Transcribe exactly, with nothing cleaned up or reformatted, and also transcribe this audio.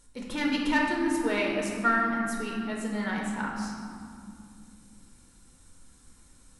It can be kept in this way as firm and sweet as in an ice house.